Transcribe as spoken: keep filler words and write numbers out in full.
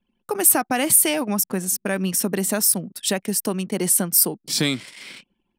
começar a aparecer algumas coisas pra mim sobre esse assunto, já que eu estou me interessando sobre. Sim.